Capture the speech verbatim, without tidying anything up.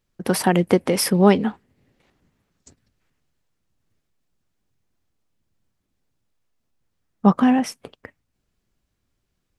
とされててすごいな。分からせていく。